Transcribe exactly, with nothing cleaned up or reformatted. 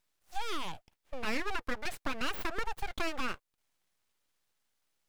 அழுவலை publish பண்ண சம்மதிச்சிருக்காங்க.